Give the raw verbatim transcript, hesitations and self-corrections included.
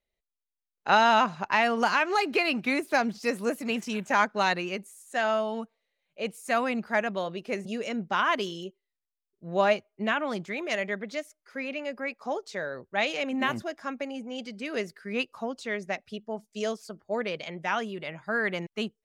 Oh, I lo I'm, like, getting goosebumps just listening to you talk, Lottie. It's so it's so incredible because you embody what not only Dream Manager, but just creating a great culture, right? I mean, Mm. that's what companies need to do is create cultures that people feel supported and valued and heard, and they